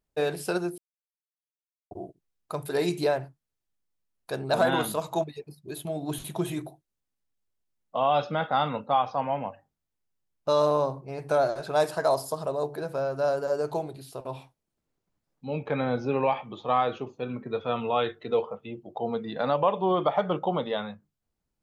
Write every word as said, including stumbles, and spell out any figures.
آه، لسه نازل، وكان في العيد يعني. كان حلو تمام. الصراحه، كوميدي، اسمه اسمه سيكو سيكو. اه، سمعت عنه بتاع عصام عمر. اه يعني انت عشان عايز حاجه على السهره بقى وكده، فده ده ده كوميدي الصراحه. ممكن انزله لوحده بصراحه، عايز اشوف فيلم كده فاهم لايت كده وخفيف وكوميدي، انا برضو بحب الكوميدي يعني.